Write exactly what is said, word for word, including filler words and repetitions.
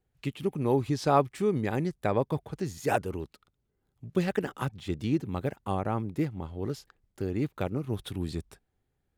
کچنک نوٚو حساب چھ میانہ توقع کھۄتہٕ زیادٕ رُت۔ بہٕ ہیٚکہٕ نہٕ اتھ جدید مگر آرام دہ ماحولس تعریف کرنہ رُس روٗزتھ۔